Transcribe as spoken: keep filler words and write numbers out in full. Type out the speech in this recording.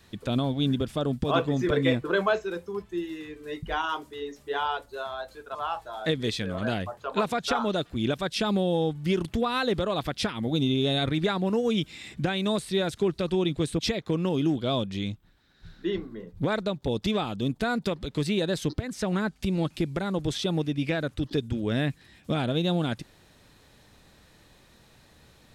no? Quindi per fare un po' Oggi di compagnia. Sì, perché dovremmo essere tutti nei campi, in spiaggia, eccetera. E invece no, dai. Facciamo la facciamo da qui, la facciamo virtuale, però la facciamo. Quindi arriviamo noi dai nostri ascoltatori in questo. C'è con noi Luca oggi? Dimmi. Guarda un po', ti vado. Intanto così adesso pensa un attimo a che brano possiamo dedicare a tutte e due. Eh? Guarda, vediamo un attimo.